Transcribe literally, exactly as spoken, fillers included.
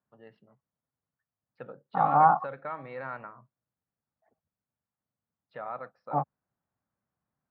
मुझे इसमें। चलो, चार आ, अक्षर का मेरा नाम, चार अक्षर।